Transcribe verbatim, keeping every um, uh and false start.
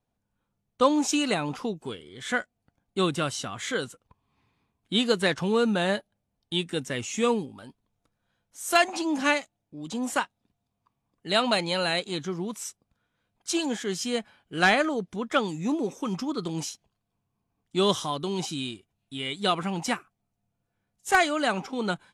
东西两处鬼市，又叫小市子，一个在崇文门，一个在宣武门。三经开，五经散，两百年来一直如此，尽是些来路不正、鱼目混珠的东西，有好东西也要不上价。再有两处呢，